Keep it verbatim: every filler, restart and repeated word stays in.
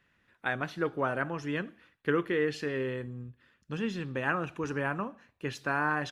Además, si lo cuadramos bien, creo que es en... No sé si es en verano o después de verano, que está